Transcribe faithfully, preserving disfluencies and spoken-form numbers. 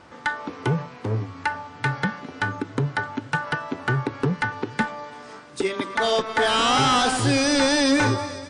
जिनको प्यास